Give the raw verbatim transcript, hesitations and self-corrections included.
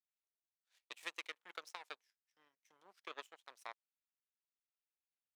Et tu fais tes calculs comme ça, en fait, tu tu tu bouffes tes ressources comme ça.